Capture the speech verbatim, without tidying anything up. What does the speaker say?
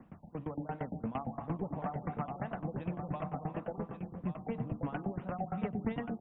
तो जो अल्लाह ने दिमाग